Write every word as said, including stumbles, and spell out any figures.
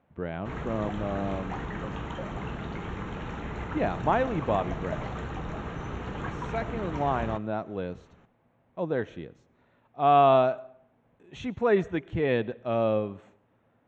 Brown from, um, yeah, Miley Bobby Brown. She's second in line on that list. Oh, there she is. Uh, she plays the kid of